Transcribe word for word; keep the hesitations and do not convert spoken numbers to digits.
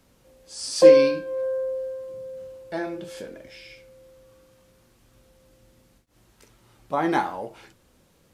C, and finish. By now,